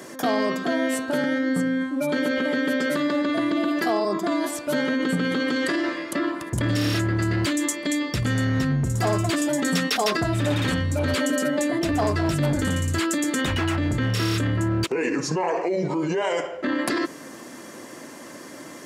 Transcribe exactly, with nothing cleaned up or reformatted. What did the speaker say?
Cold husbands, one penny to a penny. Cold husbands. Cold husbands, cold husbands, one penny to a penny. Cold husbands. Hey, it's not over yet.